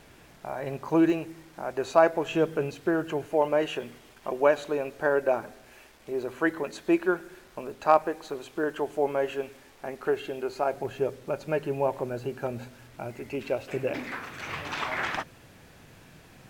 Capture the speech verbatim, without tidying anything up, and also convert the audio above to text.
uh, including uh, discipleship and spiritual formation, a Wesleyan paradigm. He is a frequent speaker on the topics of spiritual formation and Christian discipleship. Let's make him welcome as he comes uh, to teach us today.